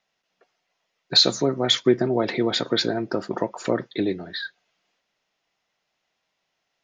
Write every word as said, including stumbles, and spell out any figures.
The software was written while he was a resident of Rockford, Illinois.